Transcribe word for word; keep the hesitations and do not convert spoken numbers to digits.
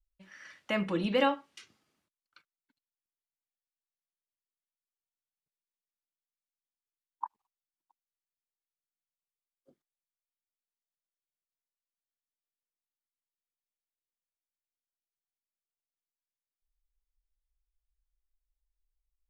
Tempo libero?